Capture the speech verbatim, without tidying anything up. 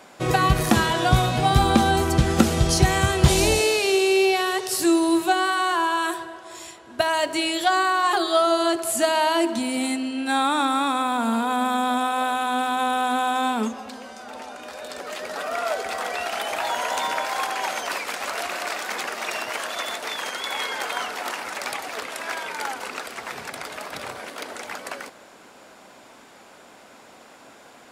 בחלומות שאני עצובה, בדירה רוצה גינה.